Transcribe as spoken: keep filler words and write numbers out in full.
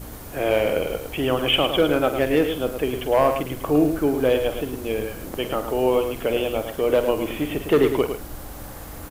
Euh, puis on échantillonne un organisme sur notre territoire qui est l'U C O, qui ouvre la M R C de Bécancour, Nicolas Yamaska, la Mauricie, c'est Télécoute.